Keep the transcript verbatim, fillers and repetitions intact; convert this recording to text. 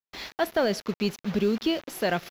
Осталось купить брюки, сарафан